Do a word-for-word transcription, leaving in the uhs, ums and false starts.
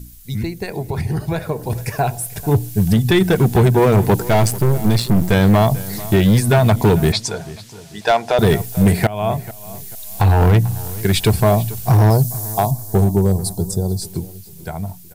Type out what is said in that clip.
Vítejte u pohybového podcastu. Vítejte u pohybového podcastu. Dnešní téma je jízda na koloběžce. Vítám tady Michala. Ahoj. Krištofa. Ahoj. A pohybového specialistu Dana.